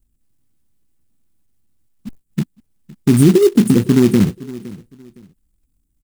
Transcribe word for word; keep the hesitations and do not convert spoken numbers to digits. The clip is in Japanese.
頭蓋骨が震えてるの。